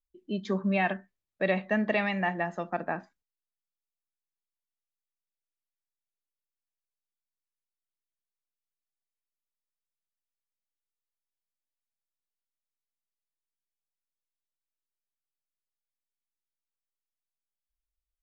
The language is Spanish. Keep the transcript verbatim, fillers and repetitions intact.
y chusmear, pero están tremendas las ofertas.